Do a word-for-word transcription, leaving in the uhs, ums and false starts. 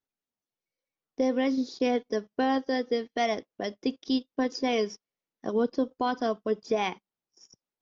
Their relationship further developed when Dickey purchased a water bottle for Jess.